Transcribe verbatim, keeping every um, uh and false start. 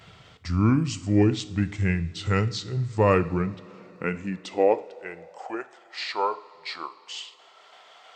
Drew's voice became tense and vibrant, and he talked in quick, sharp jerks.